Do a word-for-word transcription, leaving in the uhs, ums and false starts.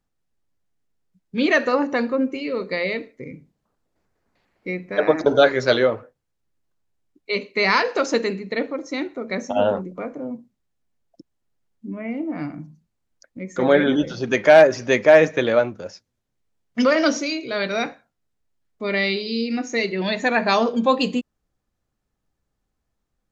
Mira, todos están contigo, caerte. ¿Qué ¿Qué tal? porcentaje salió? Este alto, setenta y tres por ciento, casi Ah, setenta y cuatro por ciento. Bueno, como es el dicho, excelente. si te caes, si te caes, te levantas. Bueno, sí, la verdad. Por ahí, no sé, yo me hubiese rasgado un poquitito.